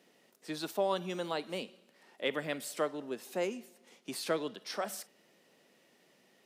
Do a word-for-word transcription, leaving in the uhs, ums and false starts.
He was a fallen human like me. Abraham struggled with faith. He struggled to trust.